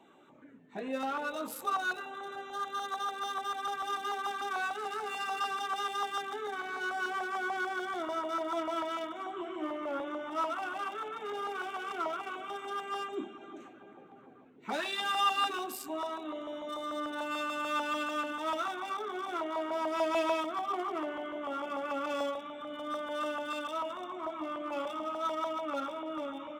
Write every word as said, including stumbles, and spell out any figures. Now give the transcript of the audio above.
حي على الصلاة حي على الصلاة